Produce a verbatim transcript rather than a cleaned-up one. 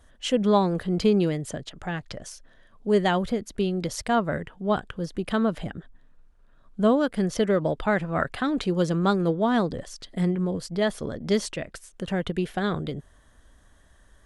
should long continue in such a practice, without its being discovered what was become of him. Though a considerable part of our county was among the wildest and most desolate districts that are to be found in